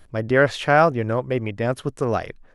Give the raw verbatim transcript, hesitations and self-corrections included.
My dearest child, your note made me dance with delight.